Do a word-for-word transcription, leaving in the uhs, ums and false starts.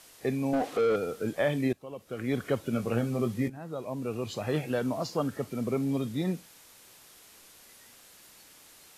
انه الاهلي طلب تغيير كابتن ابراهيم نور الدين. هذا الامر غير صحيح، لانه اصلا الكابتن ابراهيم نور الدين